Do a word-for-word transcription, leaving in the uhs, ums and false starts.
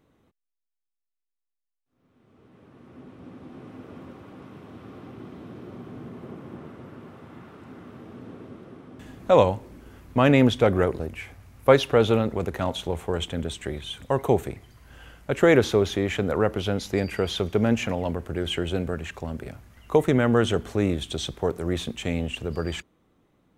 Hello, my name is Doug Routledge, Vice President with the Council of Forest Industries, or COFI, a trade association that represents the interests of dimensional lumber producers in British Columbia. COFI members are pleased to support the recent change to the British